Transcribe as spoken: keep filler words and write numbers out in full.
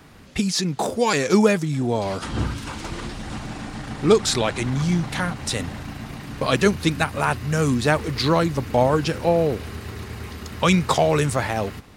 Peace and quiet, whoever you are. Looks like a new captain, but I don't think that lad knows how to drive a barge at all. I'm calling for help.